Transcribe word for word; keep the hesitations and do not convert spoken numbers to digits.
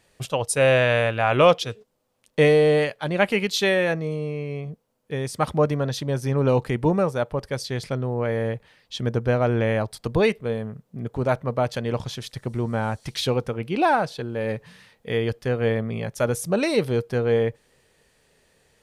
שאתה רוצה להעלות, ש... אני רק אגיד שאני אשמח מאוד אם אנשים יזינו לאוקיי בומר, זה הפודקאסט שיש לנו, שמדבר על ארצות הברית, בנקודת מבט שאני לא חושב שתקבלו מהתקשורת הרגילה, של יותר מהצד השמאלי, ויותר